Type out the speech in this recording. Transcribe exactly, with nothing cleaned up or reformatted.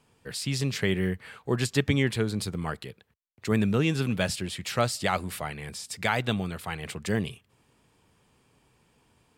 a seasoned trader, or just dipping your toes into the market. Join the millions of investors who trust Yahoo Finance to guide them on their financial journey.